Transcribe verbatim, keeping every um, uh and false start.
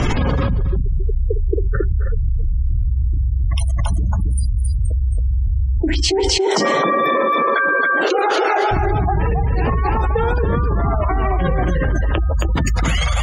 Richard.